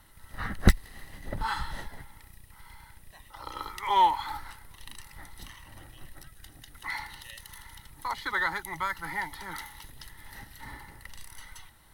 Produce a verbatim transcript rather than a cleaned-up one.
Oh. Oh shit, I got hit in the back of the hand too.